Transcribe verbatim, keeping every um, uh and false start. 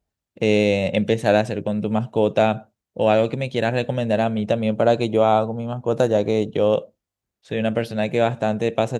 eh, empezar a hacer con tu mascota o algo que me quieras recomendar a mí también para que yo haga con mi mascota, ya que yo soy una persona que bastante pasa